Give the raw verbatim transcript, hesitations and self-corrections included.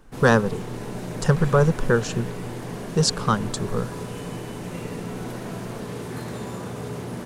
Gravity, tempered by the parachute, is kind to her.